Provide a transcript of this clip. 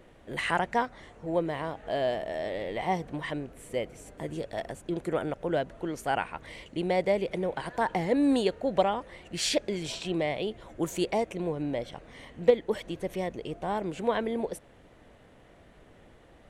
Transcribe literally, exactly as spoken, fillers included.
الحركة هو مع العهد محمد السادس. هذه يمكن أن نقولها بكل صراحة. لماذا؟ لأنه أعطى أهمية كبرى للشأن الاجتماعي والفئات المهمشة، بل أحدث في هذا الإطار مجموعة من المؤسسات